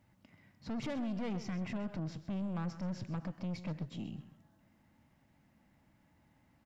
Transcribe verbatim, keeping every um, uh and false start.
Social media is central to Spin Master's marketing strategy.